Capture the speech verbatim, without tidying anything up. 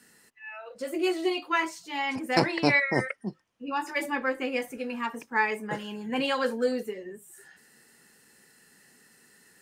So just in case there's any question, because every year he wants to race my birthday, he has to give me half his prize money, and then he always loses.